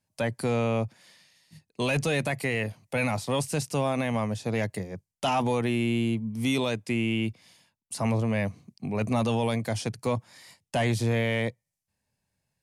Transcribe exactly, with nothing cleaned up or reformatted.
tak uh, leto je také pre nás rozcestované, máme všelijaké tábory, výlety, samozrejme letná dovolenka, všetko. Takže